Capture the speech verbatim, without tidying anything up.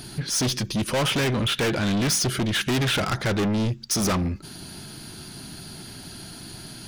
sichtet die Vorschläge und stellt eine Liste für die Schwedische Akademie zusammen.